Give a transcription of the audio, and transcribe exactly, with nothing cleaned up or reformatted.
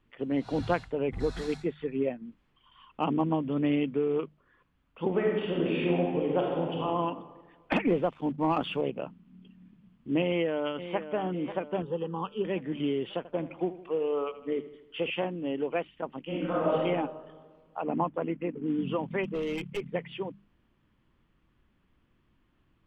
créer contact avec l'autorité syrienne, à un moment donné, de trouver une solution pour les affrontements, les affrontements à Souaïda. Mais euh, et, certains, euh, certains euh, éléments irréguliers, certaines troupes euh, des Tchétchènes et le reste, enfin, qui ne connaissent rien à la mentalité, nous ont fait des exactions